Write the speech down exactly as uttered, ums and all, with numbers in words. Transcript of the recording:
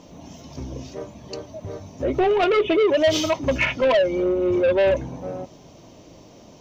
Eh kung ano, sige, wala naman ako magagawa eh. Ako,